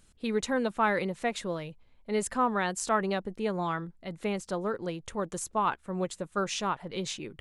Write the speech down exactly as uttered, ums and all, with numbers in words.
He returned the fire ineffectually, and his comrades, starting up at the alarm, advanced alertly toward the spot from which the first shot had issued.